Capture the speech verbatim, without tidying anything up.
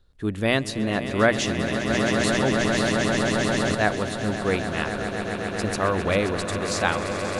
To advance in that direction that was no great matter, since our way was to the south.